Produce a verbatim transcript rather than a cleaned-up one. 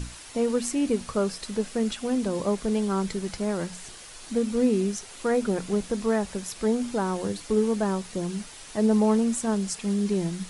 They were seated close to the French window opening onto the terrace. The breeze, fragrant with the breath of spring flowers, blew about them, and the morning sun streamed in.